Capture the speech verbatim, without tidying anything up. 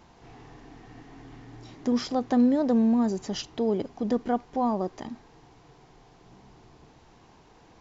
Ты ушла там медом мазаться, что ли? Куда пропала-то?